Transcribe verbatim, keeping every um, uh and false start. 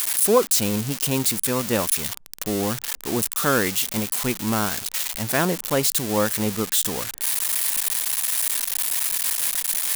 fourteen, he came to Philadelphia, poor, but with courage and a quick mind, and found a place to work in a bookstore.